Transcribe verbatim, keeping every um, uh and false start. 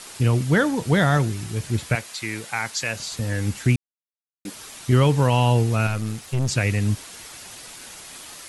you know, where where are we with respect to access and treatment? Your overall um, insight in